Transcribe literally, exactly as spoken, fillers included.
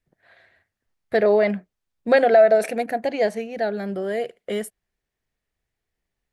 Pero bueno, bueno, la verdad es que me encantaría seguir hablando de esto.